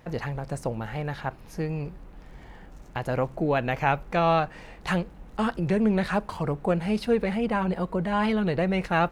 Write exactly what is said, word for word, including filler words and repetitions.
เดี๋ยวทางเราจะส่งมาให้นะครับซึ่งอาจจะรบกวนนะครับก็ทางอ้ออีกเรื่องหนึ่งนะครับขอรบกวนให้ช่วยไปให้ดาวใน Agoda ให้เราหน่อยได้ไหมครับ